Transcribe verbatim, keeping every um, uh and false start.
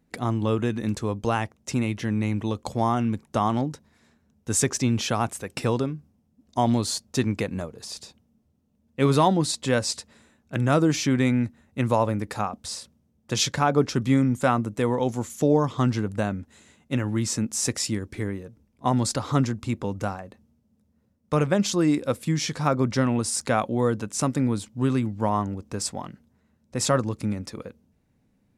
unloaded into a black teenager named Laquan McDonald, the sixteen shots that killed him almost didn't get noticed. It was almost just another shooting involving the cops. The Chicago Tribune found that there were over four hundred of them in a recent six-year period. Almost one hundred people died. But eventually, a few Chicago journalists got word that something was really wrong with this one. They started looking into it.